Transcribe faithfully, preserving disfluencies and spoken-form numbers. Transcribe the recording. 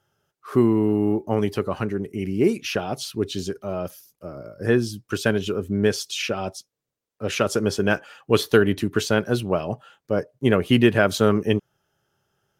who only took one hundred eighty-eight shots, which is uh, uh, his percentage of missed shots, uh, shots that miss a net was thirty-two percent as well. But, you know, he did have some in